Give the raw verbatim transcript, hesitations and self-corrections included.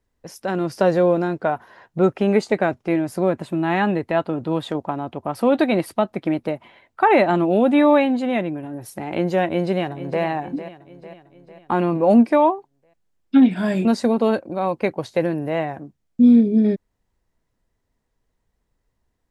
スあの、スタジオをなんか、ブッキングしてからっていうのをすごい私も悩んでて、あとどうしようかなとか、そういう時にスパッて決めて、彼、あの、オーディオエンジニアリングなんですね。エンジニア、エンジニアなんで、あの、音響はいはい。の仕事が結構してるんで、うんうん。